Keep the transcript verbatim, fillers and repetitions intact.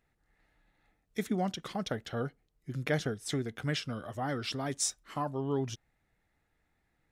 If you want to contact her, you can get her through the Commissioner of Irish Lights, Harbour Road.